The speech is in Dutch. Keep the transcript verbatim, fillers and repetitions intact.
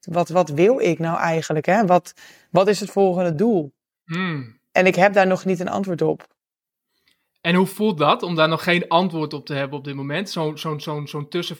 wat, wat wil ik nou eigenlijk? Hè? Wat, wat is het volgende doel? Mm. En ik heb daar nog niet een antwoord op. En hoe voelt dat, om daar nog geen antwoord op te hebben op dit moment? Zo'n, zo'n, zo'n, zo'n tussen,